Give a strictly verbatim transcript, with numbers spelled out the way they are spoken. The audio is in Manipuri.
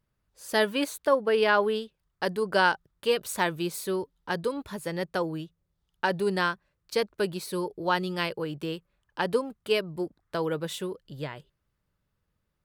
ꯁꯔꯕꯤꯁ ꯇꯧꯕ ꯌꯥꯎꯢ, ꯑꯗꯨꯒ ꯀꯦꯕ ꯁꯥꯔꯕꯤꯁꯁꯨ ꯑꯗꯨꯝ ꯐꯖꯅ ꯇꯧꯢ, ꯑꯗꯨꯅ ꯆꯠꯄꯒꯤꯁꯨ ꯋꯥꯅꯤꯡꯉꯥꯏ ꯑꯣꯏꯗꯦ, ꯑꯗꯨꯝ ꯀꯦꯕ ꯕꯨꯛ ꯇꯧꯔꯕꯁꯨ ꯌꯥꯏ꯫